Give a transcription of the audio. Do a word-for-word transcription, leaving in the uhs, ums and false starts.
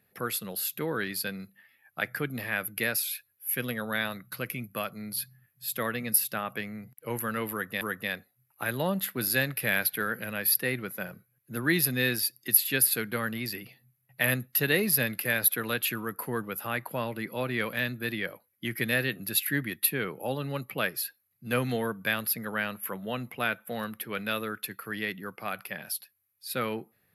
personal stories, and I couldn't have guests fiddling around, clicking buttons, starting and stopping over and over again. again. I launched with Zencastr, and I stayed with them. The reason is it's just so darn easy. And today's Zencastr lets you record with high-quality audio and video. You can edit and distribute too, all in one place. No more bouncing around from one platform to another to create your podcast. So